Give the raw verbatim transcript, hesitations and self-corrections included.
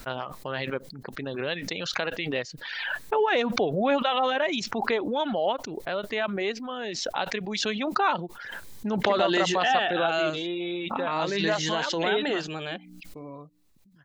Ah, quando a gente vai em Campina Grande, tem, os caras tem dessa. É o erro, pô. O erro da galera é isso, porque uma moto, ela tem as mesmas atribuições de um carro. Não pode ultrapassar é, pela a, direita. A, a legislação é a mesma, é a mesma, né? Tipo...